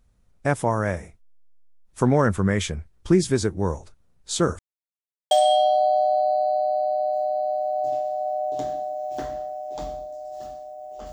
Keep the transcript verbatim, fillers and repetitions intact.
F R A. For more information, please visit World Surf.